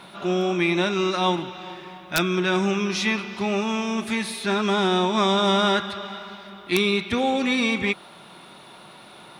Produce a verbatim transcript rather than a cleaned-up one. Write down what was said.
من الأرض أم لهم شرك في السماوات ائتوني